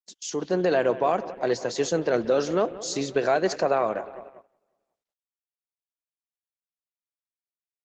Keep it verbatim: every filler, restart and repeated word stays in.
Surten de l'aeroport a l'estació central d'Oslo sis vegades cada hora.